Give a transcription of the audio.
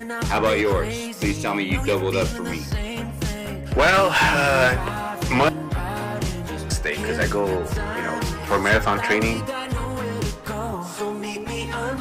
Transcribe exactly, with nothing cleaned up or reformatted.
How about yours? Please tell me you doubled up for me. Well, uh, my mistake because I go, you know, for marathon training.